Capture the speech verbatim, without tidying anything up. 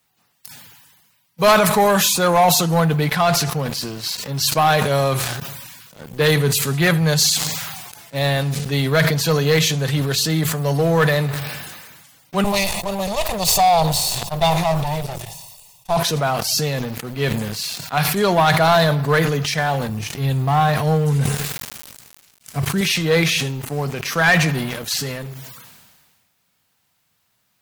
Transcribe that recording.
But, of course, there were also going to be consequences in spite of David's forgiveness and the reconciliation that he received from the Lord. And when we when we look in the Psalms about how David talks about sin and forgiveness, I feel like I am greatly challenged in my own appreciation for the tragedy of sin